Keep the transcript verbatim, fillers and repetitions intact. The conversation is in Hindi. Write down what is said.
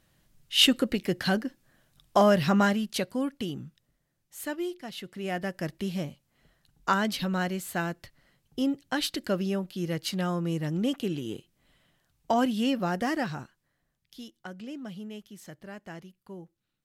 शुकपिक खग और हमारी चकोर टीम सभी का शुक्रिया अदा करती है आज हमारे साथ इन अष्टकवियों की रचनाओं में रंगने के लिए, और ये वादा रहा कि अगले महीने की सत्रह तारीख को